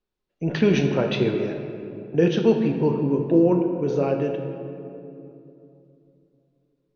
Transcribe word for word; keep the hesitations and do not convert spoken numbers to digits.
Inclusion criteria. Notable people who were born, resided,